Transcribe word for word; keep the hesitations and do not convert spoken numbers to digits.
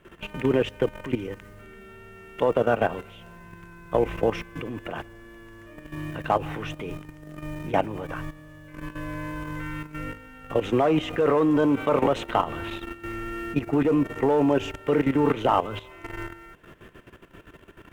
d'una esteplia tota d'arrels al fosc d'un prat. A Cal Fuster hi ha novetat. Els nois que ronden per les cales i cullen plomes per llurs ales